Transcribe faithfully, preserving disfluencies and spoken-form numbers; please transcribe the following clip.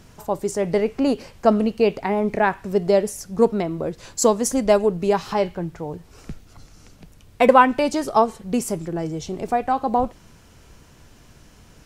officer directly communicate and interact with their group members. So obviously there would be a higher control. Advantages of decentralization. If I talk about